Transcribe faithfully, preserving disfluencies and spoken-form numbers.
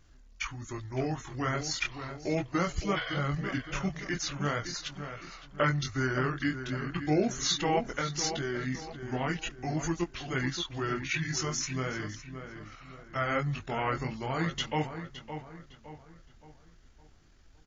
To the northwest, o'er Bethlehem it took its rest, and there it did both stop and stay, right over the place where Jesus lay. And by the light of